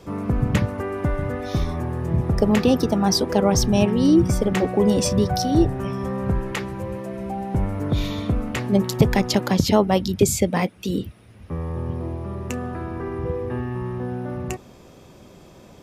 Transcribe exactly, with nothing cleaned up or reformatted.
Kemudian kita masukkan rosemary, serbuk kunyit sedikit, dan kita kacau-kacau bagi dia sebati.